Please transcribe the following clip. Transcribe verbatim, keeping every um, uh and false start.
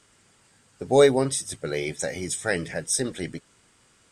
The boy wanted to believe that his friend had simply become